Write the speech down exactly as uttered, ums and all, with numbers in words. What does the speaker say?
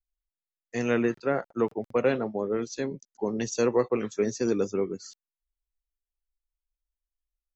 En la letra lo compara enamorarse con estar bajo la influencia de las drogas.